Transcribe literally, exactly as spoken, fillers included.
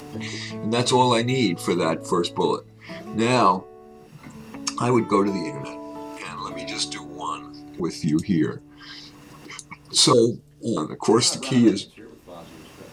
And that's all I need for that first bullet. Now, I would go to the internet, and let me just do one with you here. So, um, of course, the key is